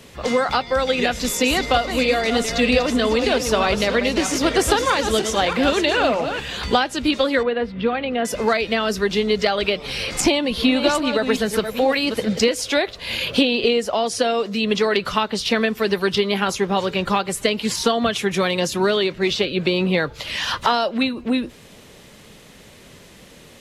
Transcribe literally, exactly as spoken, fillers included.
We're up early yes. enough to see it, but we are in a studio with no windows, so I never knew this is what the sunrise looks like. Who knew? Lots of people here with us. Joining us right now is Virginia Delegate Tim Hugo. He represents the fortieth District. He is also the Majority Caucus Chairman for the Virginia House Republican Caucus. Thank you so much for joining us. Really appreciate you being here. Uh, we we.